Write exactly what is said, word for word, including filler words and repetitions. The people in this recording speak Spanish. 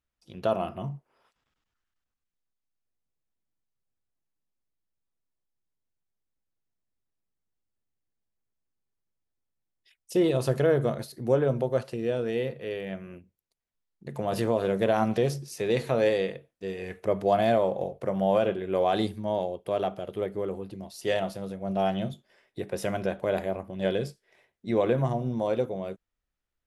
internas, ¿no? Sí, o sea, creo que co- es- vuelve un poco a esta idea de, em, de, como decís vos, de lo que era antes, se deja de, de proponer o, o promover el globalismo o toda la apertura que hubo en los últimos cien o ciento cincuenta años, y especialmente después de las guerras mundiales, y volvemos a un modelo como de